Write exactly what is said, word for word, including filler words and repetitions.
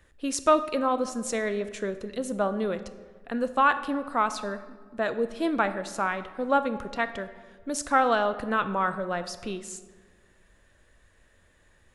He spoke in all the sincerity of truth, and Isabel knew it, and the thought came across her that with him by her side, her loving protector, Miss Carlyle could not mar her life's peace.